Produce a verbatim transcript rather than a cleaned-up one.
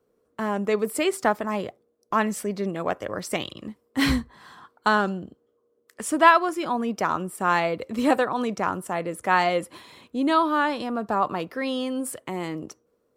um, they would say stuff and I honestly didn't know what they were saying. um, so that was the only downside. The other only downside is, guys, you know how I am about my greens, and